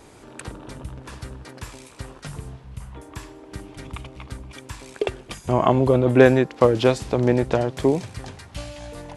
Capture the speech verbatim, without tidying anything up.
Now I'm gonna blend it for just a minute or two.